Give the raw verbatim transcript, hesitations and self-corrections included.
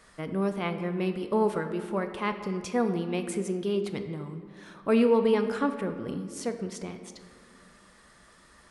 that Northanger may be over before Captain Tilney makes his engagement known, or you will be uncomfortably circumstanced.